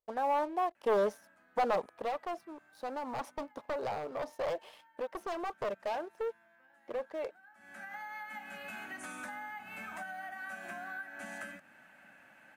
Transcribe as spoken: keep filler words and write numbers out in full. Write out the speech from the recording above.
una banda que es, bueno, creo que es, suena más en todo lado, no sé, creo que se llama Percance, creo que...